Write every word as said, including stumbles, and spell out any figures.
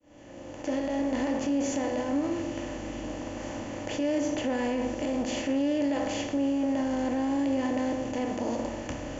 Jalan Haji Salam, Peirce Drive and Shree Lakshminarayanan Temple.